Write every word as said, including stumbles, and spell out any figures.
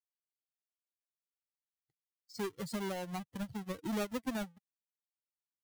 Sí, eso es lo más trágico. Y lo otro que nos